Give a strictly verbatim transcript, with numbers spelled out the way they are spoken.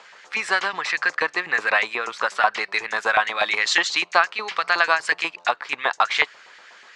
भी ज्यादा मशक्कत करते हुए नजर आएगी और उसका साथ देते हुए नजर आने वाली है सृष्टि, ताकि वो पता लगा सके कि आखिर में अक्षय